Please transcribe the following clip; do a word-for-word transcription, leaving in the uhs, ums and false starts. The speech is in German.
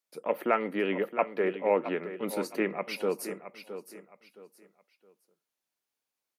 auf langwierige Update-Orgien und Systemabstürze.